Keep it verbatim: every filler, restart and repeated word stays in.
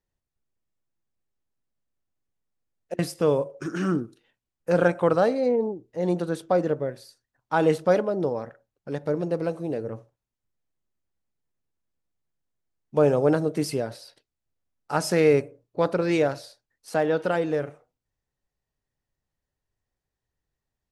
Esto, ¿recordáis en, en Into the Spider-Verse al Spider-Man Noir? Al Spider-Man de blanco y negro. Bueno, buenas noticias. Hace cuatro días salió tráiler